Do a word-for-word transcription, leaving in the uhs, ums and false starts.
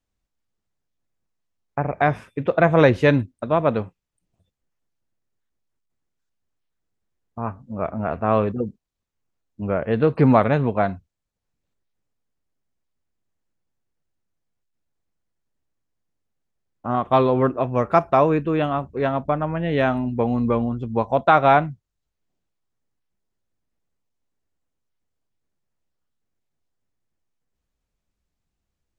R F itu Revelation atau apa tuh? Ah, nggak nggak tahu itu. Nggak, itu game warnet bukan? Ah, kalau World of Warcraft tahu itu yang ap- yang apa namanya yang bangun-bangun sebuah kota kan?